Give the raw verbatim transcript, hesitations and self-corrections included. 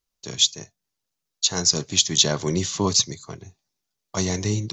داشته. چند سال پیش تو جوونی فوت میکنه. آینده این